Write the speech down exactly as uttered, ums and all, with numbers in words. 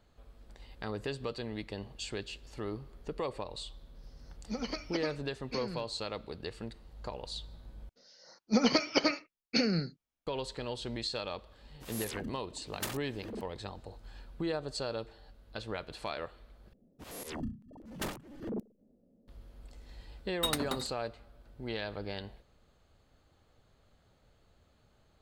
And with this button we can switch through the profiles. We have the different profiles set up with different colors. Colors can also be set up in different modes, like breathing for example. We have it set up as rapid fire. Here on the other side we have again